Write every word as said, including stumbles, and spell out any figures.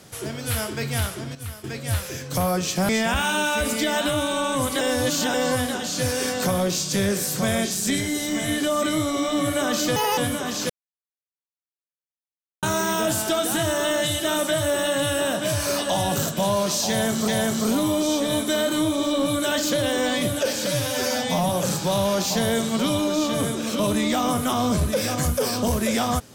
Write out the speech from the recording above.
نمیدونم بگم نمیدونم بگم کاش از جنون نشه، کاش جسمت زیر و رو نشه، از تو زینبه آخ باشم رو به رو نشه، آخ باشم رو اوریانا اوریانا